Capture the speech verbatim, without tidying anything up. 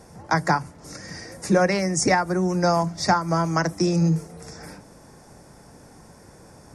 acá. Florencia, Bruno, Llama, Martín,